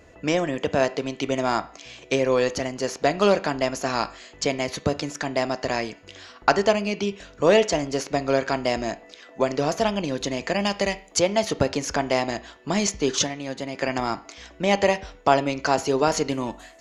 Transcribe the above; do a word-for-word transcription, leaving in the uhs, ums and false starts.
මේ වන විට පැවැත්වෙමින් තිබෙනවා. ඒ රොයල් චැලෙන්ජර්ස් බැංගලෝර කණ්ඩායම සහ චෙන්නයි සුපර් කිංස් කණ්ඩායම අතරයි. අද තරගයේදී රොයල් චැලෙන්ජර්ස් බැංගලෝර කණ්ඩායම වනිදු හසරංග නියෝජනය කරන අතර චෙන්නයි සුපර් කිංස් කණ්ඩායම මහේෂ් තීක්ෂණ නියෝජනය කරනවා. මේ අතර පළමුවෙන් කාසිය වාසි දිනු